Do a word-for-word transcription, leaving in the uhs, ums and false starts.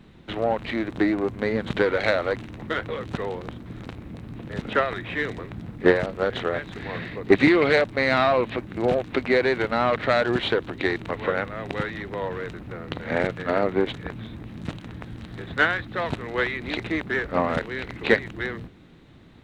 want you to be with me instead of Halleck. Well, of course. And Charlie Schumann. Yeah, that's right. That's if you'll help me, I won't forget it, and I'll try to reciprocate, my well, friend. Uh, well, you've already done that. And I'll just... It's, it's nice talking with you, and you keep it. All right. We'll, we'll, we'll